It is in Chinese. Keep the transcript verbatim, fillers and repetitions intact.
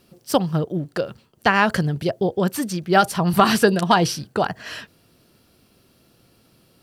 综合五个大家可能比较我我自己比较常发生的坏习惯。